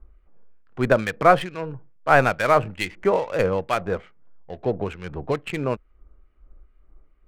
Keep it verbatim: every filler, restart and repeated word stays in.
που ήταν με πράσινο, πάει να περάσουν και οι δυο, ε, ο πάτερ, ο κόκκος με το κόκκινο.